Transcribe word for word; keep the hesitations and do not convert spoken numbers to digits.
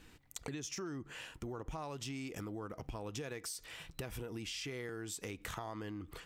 It is true, the word apology and the word apologetics definitely shares a common